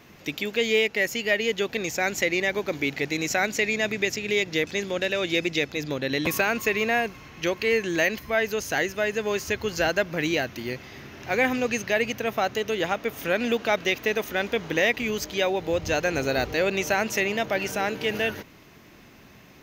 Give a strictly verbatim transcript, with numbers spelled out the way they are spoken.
तो क्योंकि ये एक ऐसी गाड़ी है जो कि निसान सेरीना को कम्पीट करती है। निसान सेरीना भी बेसिकली एक जैपनीज़ मॉडल है और ये भी जैपनीज़ मॉडल है। निसान सेरीना जो कि लेंथ वाइज और साइज़ वाइज है वो इससे कुछ ज़्यादा बड़ी आती है। अगर हम लोग इस गाड़ी की तरफ आते हैं तो यहाँ पे फ्रंट लुक आप देखते हैं तो फ्रंट पे ब्लैक यूज़ किया हुआ बहुत ज़्यादा नज़र आता है। और निसान सेरीना पाकिस्तान के अंदर